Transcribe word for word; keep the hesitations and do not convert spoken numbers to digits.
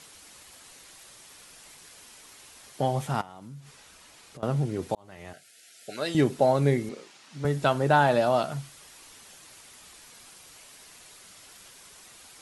ปสามตอนนั้นผมอยู่ปไหนอ่ะผมน่าจะอยู่ปหนึ่งไม่จำไม่ได้แล้วอ่ะ